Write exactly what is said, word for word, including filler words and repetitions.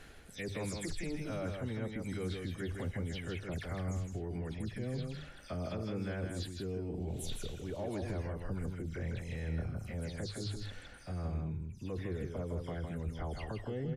It's on the sixteenth. Uh, coming up, you can go to grace point family church dot com for more details. Uh, other than that, we still, well, still, we always have our permanent food bank in uh, Anna, Texas, um, located at five oh five North Powell Parkway.